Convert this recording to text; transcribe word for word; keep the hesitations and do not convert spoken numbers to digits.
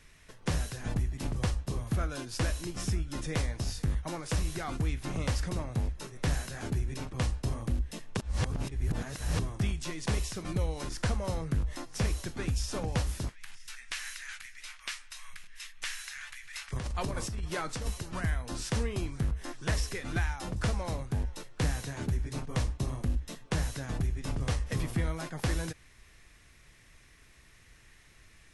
Fellas, let me see you dance. I wanna see y'all wave your hands. Come on. D Js, make some noise. Come on, take the bass off. I wanna see y'all jump around, scream, let's get loud. Come on. If you're feeling like I'm feeling it.